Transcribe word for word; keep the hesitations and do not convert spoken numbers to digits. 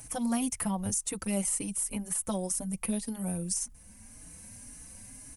Some latecomers took their seats in the stalls and the curtain rose.